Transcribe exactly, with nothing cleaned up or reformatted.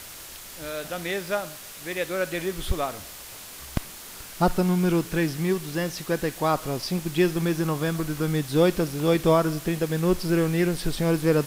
uh, da mesa, vereadora Derli Bussolaro. Ata número três mil duzentos e cinquenta e quatro, aos cinco dias do mês de novembro de dois mil e dezoito, às dezoito horas e trinta minutos, reuniram-se os senhores vereadores